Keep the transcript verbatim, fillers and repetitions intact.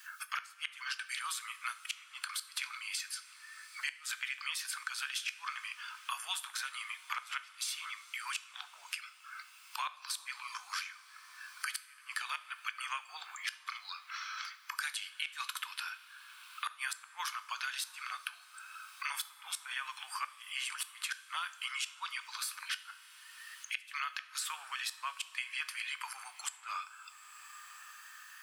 В просвете между березами над печатником светил месяц. Березы перед месяцем казались черными, а воздух за ними прозрачно-синим и очень глубоким. Пахло спелой рожью. Катерина Николаевна подняла голову и шепнула: «Погоди, идет кто-то». Они осторожно подались в темноту, но в саду стояла глухая июльская тишина, и ничего не было слышно. Из темноты высовывались лапчатые ветви липового куста.